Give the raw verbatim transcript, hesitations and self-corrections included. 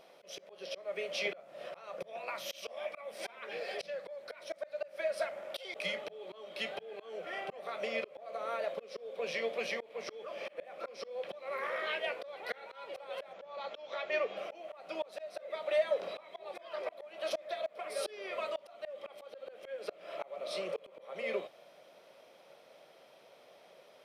Se posiciona, vem, tira. A bola sobra ao Fá. Chegou o Cássio, fez a defesa. Que, que bolão, que bolão. Pro Ramiro, bola na área. Pro Jô, pro Gil, pro Gil, pro Jô. É pro Jô, bola na área. Toca na trave, a bola do Ramiro. Uma, duas vezes é o Gabriel. A bola volta pro Corinthians. Otero pra cima do Tadeu pra fazer a defesa. Agora sim, botou pro Ramiro.